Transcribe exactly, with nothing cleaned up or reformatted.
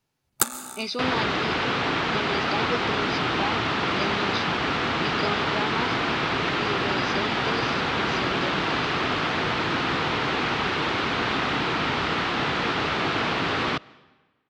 Es un anillo con el tallo principal leñoso y con ramas pubescentes ascendentes.